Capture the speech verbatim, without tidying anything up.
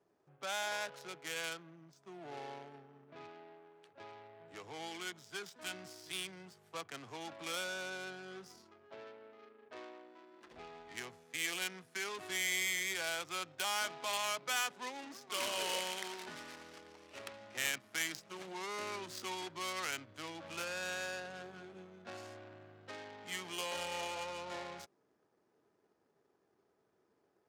backs against the wall. Your whole existence seems fucking hopeless. You're feeling filthy as a dive bar bathroom stall. Can't face the world sober and dopeless. You've lost